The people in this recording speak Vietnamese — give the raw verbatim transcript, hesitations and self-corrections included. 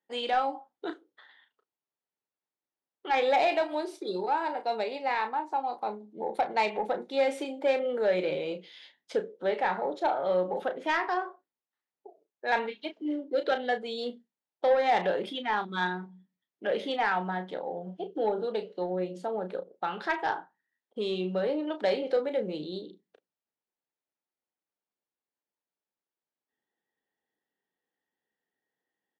Gì đâu. Ngày lễ đông muốn xỉu á, là còn phải đi làm á, xong rồi còn bộ phận này bộ phận kia xin thêm người để trực với cả hỗ trợ ở bộ phận khác á. Làm gì biết cuối tuần là gì. Tôi à, đợi khi nào mà đợi khi nào mà kiểu hết mùa du lịch rồi, xong rồi kiểu vắng khách á, thì mới lúc đấy thì tôi mới được nghỉ.